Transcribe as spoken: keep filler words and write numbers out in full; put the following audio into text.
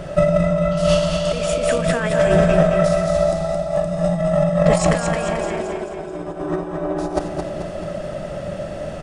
This is what I think. The sky has